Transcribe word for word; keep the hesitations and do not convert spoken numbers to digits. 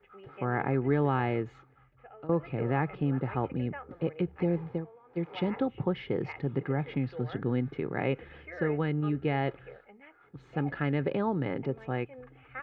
where I realize, okay, that came to help me. It, it, they're, they're, they're gentle pushes to the direction you're supposed to go into, right? So when you get some kind of ailment, it's like,